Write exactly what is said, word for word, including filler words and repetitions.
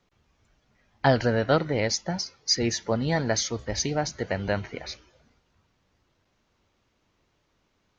Alrededor de estas se disponían las sucesivas dependencias.